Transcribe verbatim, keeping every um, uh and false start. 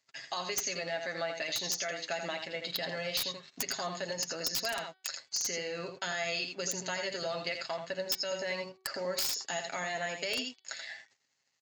Obviously, whenever my vision started to guide macular degeneration, the confidence goes as well. So I was invited along to a confidence building course at R N I B.